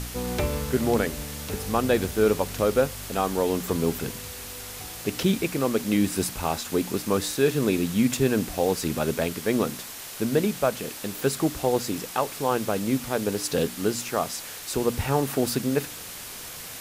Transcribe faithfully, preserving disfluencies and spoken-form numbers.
Good morning. It's Monday the third of October and I'm Roland from Milford. The key economic news this past week was most certainly the U-turn in policy by the Bank of England. The mini-budget and fiscal policies outlined by new Prime Minister Liz Truss saw the pound fall significantly.